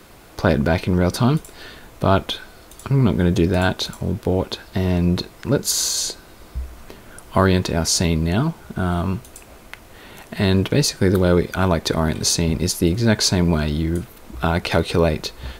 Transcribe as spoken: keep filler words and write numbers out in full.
play it back in real time, but I'm not going to do that. I'll abort, and let's orient our scene now. Um, and basically the way we, I like to orient the scene is the exact same way you uh, calculate